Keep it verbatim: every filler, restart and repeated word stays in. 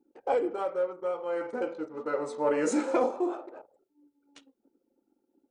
I did not, that was not my intention, but that was funny as hell.